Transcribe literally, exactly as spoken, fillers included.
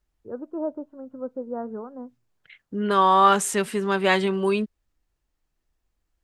Eu vi que recentemente você viajou, né? Nossa, eu fiz uma viagem muito